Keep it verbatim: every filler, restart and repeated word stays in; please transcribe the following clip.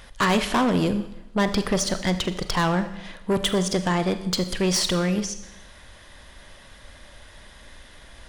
I follow you. Monte Cristo entered the tower, which was divided into three stories.